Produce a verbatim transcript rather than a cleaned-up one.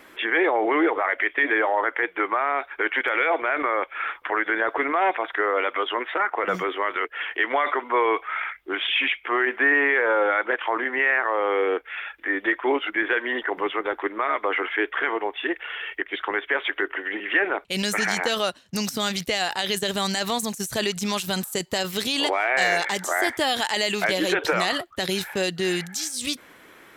J'y vais, oui, oui, on va répéter. D'ailleurs, on répète demain, euh, tout à l'heure même, euh, pour lui donner un coup de main, parce qu'elle a besoin de ça, quoi. Elle a besoin de. Et moi, comme euh, si je peux aider euh, à mettre en lumière euh, des, des causes ou des amis qui ont besoin d'un coup de main, bah, je le fais très volontiers. Et puis, ce qu'on espère, c'est que le public vienne. Et nos auditeurs euh, donc sont invités à, à réserver en avance. Donc, ce sera le dimanche vingt-sept avril ouais, euh, à dix-sept heures ouais. à la Louvière à Épinal. Tarif de dix-huit